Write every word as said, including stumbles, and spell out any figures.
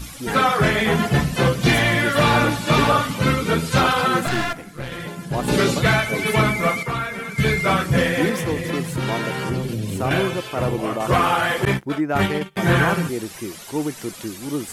சமூக பரவலூடாக புதிதாக பதினாறு பேருக்கு கோவிட் தொற்று உறுதி